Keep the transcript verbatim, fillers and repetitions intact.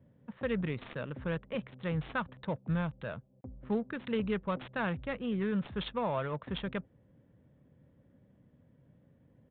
för i Bryssel för ett extrainsatt toppmöte. Fokus ligger på att stärka E U:s försvar och försöka